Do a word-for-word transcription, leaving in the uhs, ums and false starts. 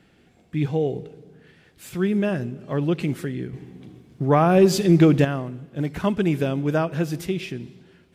Behold, three men are looking for you. Rise and go down and accompany them without hesitation,